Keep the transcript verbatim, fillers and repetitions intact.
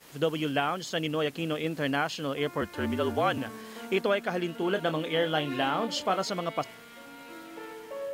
F W Lounge sa Ninoy Aquino International Airport Terminal one. Ito ay kahalintulad ng mga airline lounge para sa mga pas